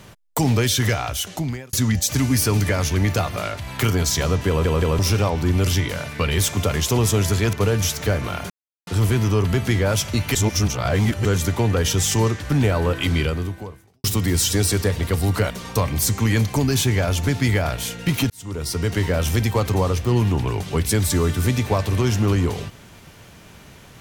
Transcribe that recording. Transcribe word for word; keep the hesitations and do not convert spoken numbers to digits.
Condeixa Gás, comércio e distribuição de gás limitada, credenciada pela Direção-Geral de Energia, para executar instalações de rede de aparelhos de queima. Revendedor B P Gás e Casojunja em Ilhas de Condeixa, Sor, Penela e Miranda do Corvo. Posto de assistência técnica Vulcano. Torne-se cliente Condeixa Gás B P Gás. Pica de segurança B P Gás vinte e quatro horas pelo número oito zero oito, vinte e quatro, dois mil e um.